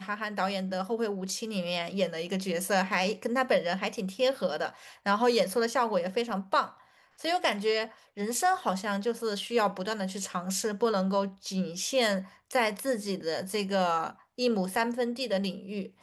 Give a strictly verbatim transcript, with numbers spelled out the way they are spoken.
韩寒导演的《后会无期》里面演的一个角色，还跟他本人还挺贴合的，然后演出的效果也非常棒。所以我感觉人生好像就是需要不断的去尝试，不能够仅限在自己的这个一亩三分地的领域。